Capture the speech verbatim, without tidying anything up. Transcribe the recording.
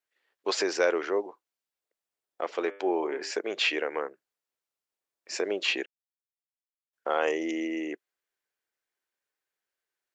Você zera o jogo? Aí eu falei, pô, isso é mentira, mano. Isso é mentira. Aí...